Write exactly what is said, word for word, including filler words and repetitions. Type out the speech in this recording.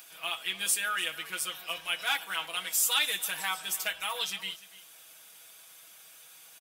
uh, in this area because of, of my background, but I'm excited to have this technology be